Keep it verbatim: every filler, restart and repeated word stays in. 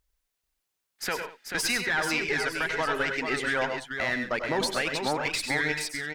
So, so the Sea of Galilee is a freshwater lake in Israel, and like most lakes won't experience